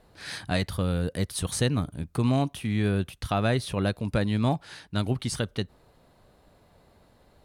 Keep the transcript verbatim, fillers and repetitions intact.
à être, euh, être sur scène. Comment tu, euh, tu travailles sur l'accompagnement d'un groupe qui serait peut-être